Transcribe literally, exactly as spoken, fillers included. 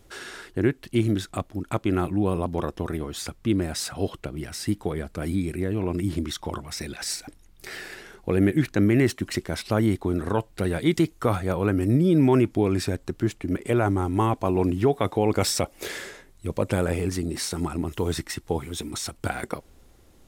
Ja nyt ihmisapina luo laboratorioissa pimeässä hohtavia sikoja tai hiiriä, joilla on ihmiskorva selässä. Olemme yhtä menestyksekäs laji kuin rotta ja itikka ja olemme niin monipuolisia, että pystymme elämään maapallon joka kolkassa, jopa täällä Helsingissä, maailman toiseksi pohjoisemmassa pääkaupungissa.